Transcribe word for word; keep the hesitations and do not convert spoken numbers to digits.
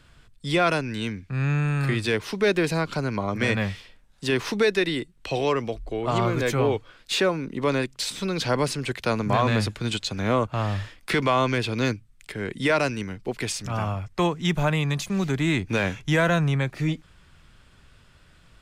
이하라님 음. 그 이제 후배들 생각하는 마음에 네네. 이제 후배들이 버거를 먹고 아, 힘을 그쵸. 내고 시험 이번에 수능 잘 봤으면 좋겠다는 마음에서 네네. 보내줬잖아요. 아. 그 마음에 저는 그 이하라님을 뽑겠습니다. 아, 또 이 반에 있는 친구들이 네. 이하라님의 그